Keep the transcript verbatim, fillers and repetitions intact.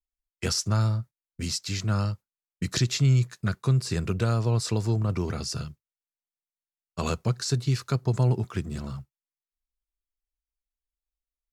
Jasná, výstižná, vykřičník na konci jen dodával slovům na důraze. Ale pak se dívka pomalu uklidnila.